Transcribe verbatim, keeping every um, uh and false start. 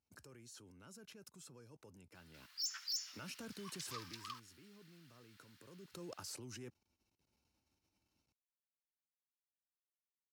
ktorí sú na začiatku svojho podnikania. Naštartujte svoj biznis s výhodným balíkom produktov a služieb